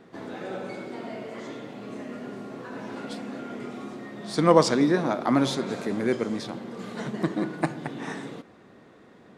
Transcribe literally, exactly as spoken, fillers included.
Usted no va a salir ya, a menos de que me dé permiso.